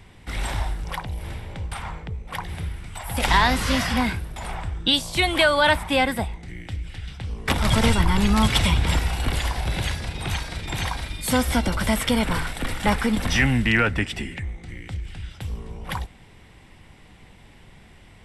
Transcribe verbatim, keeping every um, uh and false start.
安心しな。一瞬で終わらせてやるぜ。ここでは何も起きていない。さっさと片付ければ楽に。準備はできている。